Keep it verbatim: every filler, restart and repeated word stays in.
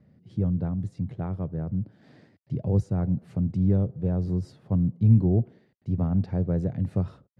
hier und da ein bisschen klarer werden. Die Aussagen von dir versus von Ingo, die waren teilweise einfach